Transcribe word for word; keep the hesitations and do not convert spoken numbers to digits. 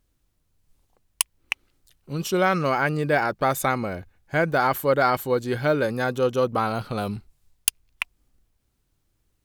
Ŋutsu la nɔ anyi ɖe akpasa me heda afɔ ɖe afɔ dzi hele nyadzɔdzɔgbalẽ xlẽm.